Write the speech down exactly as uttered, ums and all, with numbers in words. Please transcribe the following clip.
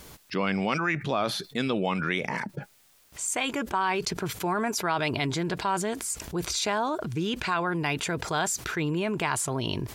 Join Wondery Plus in the Wondery app. Say goodbye to performance-robbing engine deposits with Shell V-Power Nitro Plus Premium Gasoline.